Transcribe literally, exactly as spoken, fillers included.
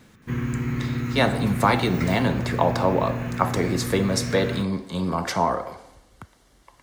He had invited Lennon to Ottawa after his famous bet in, in Montreal.